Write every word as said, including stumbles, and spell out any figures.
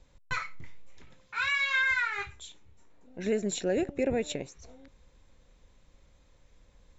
железный человек первая часть